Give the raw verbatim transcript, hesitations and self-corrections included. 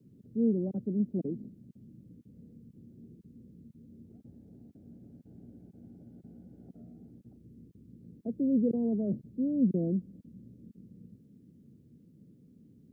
screw the rocket in place. After we get all of our screws in,